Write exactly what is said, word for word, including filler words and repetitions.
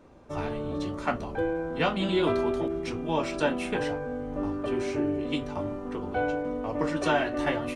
还已经看到了。阳明也有头痛，只不过是在雀上啊，就是印堂这个位置，而不是在太阳穴。